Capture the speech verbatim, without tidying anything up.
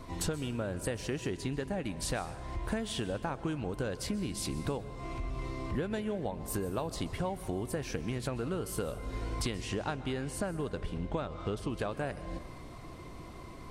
村民们在水水晶的带领下，开始了大规模的清理行动。人们用网子捞起漂浮在水面上的垃圾，捡拾岸边散落的瓶罐和塑胶袋。